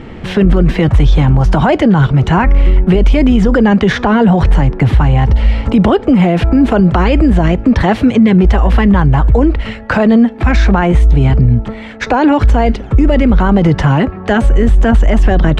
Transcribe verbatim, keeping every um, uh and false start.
fünfundvierzig her musste. Heute Nachmittag wird hier die sogenannte Stahlhochzeit gefeiert. Die Brückenhälften von beiden Seiten treffen in der Mitte aufeinander und können verschweißt werden. Stahlhochzeit über dem Rame de Tal, das ist das S W R drei